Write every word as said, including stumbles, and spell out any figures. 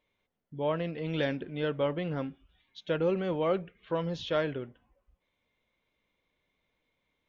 Born in England near Birmingham, Studholme worked from his childhood.